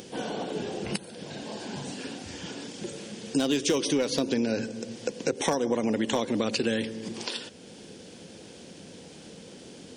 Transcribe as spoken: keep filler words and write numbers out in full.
Now, these jokes do have something, uh, partly what I'm going to be talking about today.